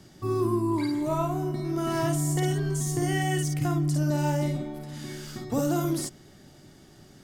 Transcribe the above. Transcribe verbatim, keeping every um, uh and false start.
Ooh, all my senses come to life. Well, I'm